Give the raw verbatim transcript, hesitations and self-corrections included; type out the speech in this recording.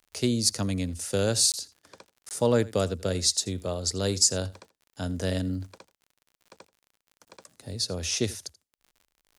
keys coming in first, followed by the bass two bars later, and then, okay, so I shift